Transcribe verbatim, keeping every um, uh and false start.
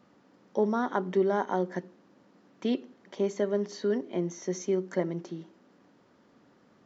Umar Abdullah Al Khatib Kesavan Soon and Cecil Clementi